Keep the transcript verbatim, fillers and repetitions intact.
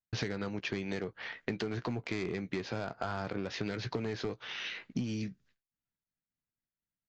se gana mucho dinero. Entonces como que empieza a relacionarse con eso y